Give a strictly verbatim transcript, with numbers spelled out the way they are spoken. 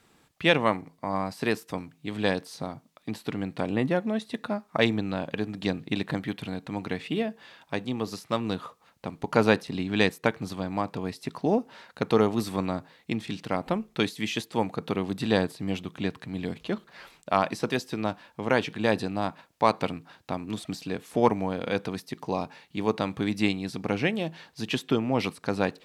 Первым а, средством является инструментальная диагностика, а именно рентген или компьютерная томография. Одним из основных там, показателей является так называемое матовое стекло, которое вызвано инфильтратом, то есть веществом, которое выделяется между клетками легких. А, и, соответственно, врач, глядя на паттерн, там, ну, в смысле, форму этого стекла, его там поведение, изображение, зачастую может сказать,